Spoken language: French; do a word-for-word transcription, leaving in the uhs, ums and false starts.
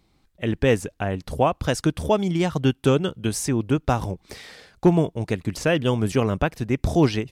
Elle pèse à elle trois presque trois milliards de tonnes de C O deux par an. Comment on calcule ça ? Eh bien, on mesure l'impact des projets